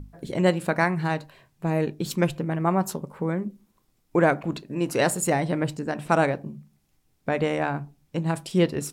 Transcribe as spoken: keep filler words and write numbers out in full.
ich ändere die Vergangenheit, weil ich möchte meine Mama zurückholen. Oder gut, nee, zuerst ist ja eigentlich, er möchte seinen Vater retten, weil der ja inhaftiert ist